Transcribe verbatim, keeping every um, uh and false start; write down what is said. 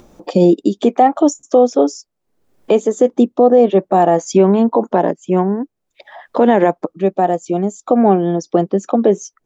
Ok, ¿y qué tan costosos es ese tipo de reparación en comparación con las rap- reparaciones como en los puentes conven-